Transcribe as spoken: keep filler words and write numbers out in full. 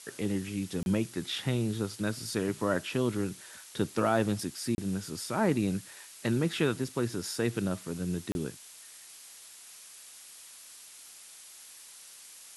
energy to make the change that's necessary for our children to thrive and succeed in this society, and and make sure that this place is safe enough for them to do it.